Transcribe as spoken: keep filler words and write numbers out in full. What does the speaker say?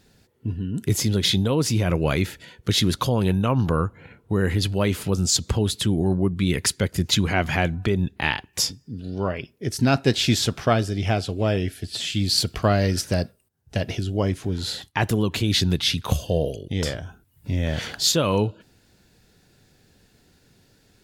Mm-hmm. It seems like she knows he had a wife, but she was calling a number where his wife wasn't supposed to or would be expected to have had been at. Right. It's not that she's surprised that he has a wife. It's she's surprised that that his wife was at the location that she called. Yeah. Yeah. So